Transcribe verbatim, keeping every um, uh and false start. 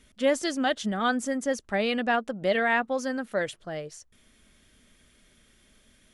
Just as much nonsense as praying about the bitter apples in the first place.